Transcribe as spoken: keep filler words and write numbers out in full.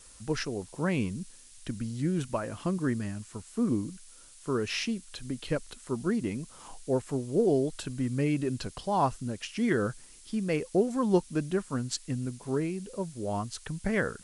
bushel of grain to be used by a hungry man for food, for a sheep to be kept for breeding, or for wool to be made into cloth next year, he may overlook the difference in the grade of wants compared.